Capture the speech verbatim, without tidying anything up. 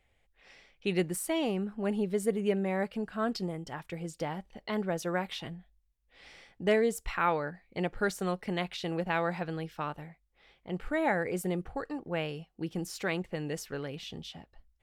He did the same when he visited the American continent after his death and resurrection. There is power in a personal connection with our Heavenly Father, and prayer is an important way we can strengthen this relationship.